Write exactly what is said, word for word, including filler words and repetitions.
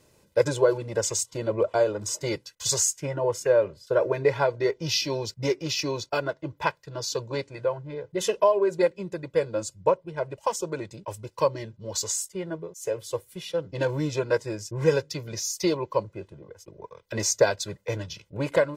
That is why we need a sustainable island state to sustain ourselves so that when they have their issues, their issues are not impacting us so greatly down here. There should always be an interdependence, but we have the possibility of becoming more sustainable, self-sufficient in a region that is relatively stable compared to the rest of the world. And it starts with energy. We can